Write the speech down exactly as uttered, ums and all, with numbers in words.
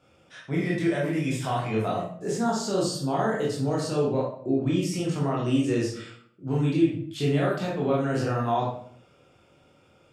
We need to do everything he's talking about. It's not so smart. It's more so what we've seen from our leads is when we do generic type of webinars that are on all